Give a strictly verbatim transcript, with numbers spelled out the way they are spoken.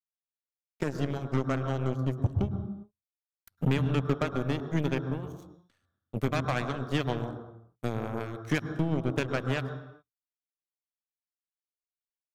quasiment globalement nocive pour tout, mais on ne peut pas donner une réponse. On ne peut pas, par exemple, dire euh, cuire tout de telle manière